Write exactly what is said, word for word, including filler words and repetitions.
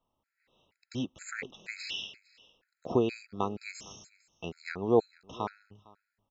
deep fried fish, kueh manggis, and 羊肉汤